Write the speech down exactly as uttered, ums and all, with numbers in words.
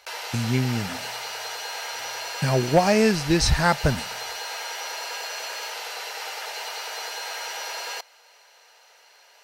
the union. Now, why is this happening?